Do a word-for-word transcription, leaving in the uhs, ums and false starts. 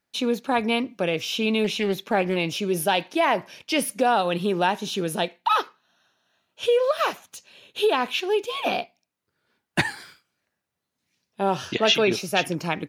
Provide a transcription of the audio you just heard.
she was pregnant, but if she knew she was pregnant and she was like, yeah, just go, and he left, and she was like, oh, he left. He actually did it. Oh, yeah, luckily she, she's had some time to